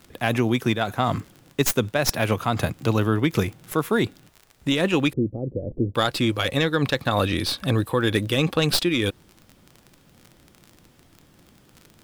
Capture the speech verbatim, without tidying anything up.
agile weekly dot com. It's the best Agile content delivered weekly for free. The Agile Weekly podcast is brought to you by Integrum Technologies and recorded at Gangplank Studios.